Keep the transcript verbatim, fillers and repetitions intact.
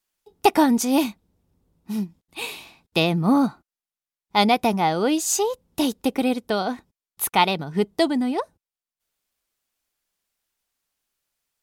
って感じ。でも、あなたが美味しいって言ってくれると疲れも吹っ飛ぶのよ。